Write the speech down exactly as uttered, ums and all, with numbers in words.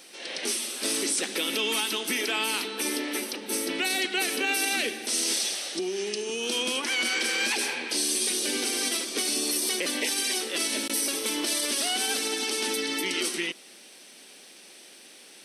E se a canoa não virar, vem, vem, vem! Uh, ah!